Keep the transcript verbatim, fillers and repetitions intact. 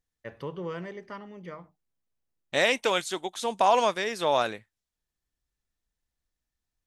É todo ano ele tá no Mundial. É, então, ele jogou com o São Paulo uma vez, olha.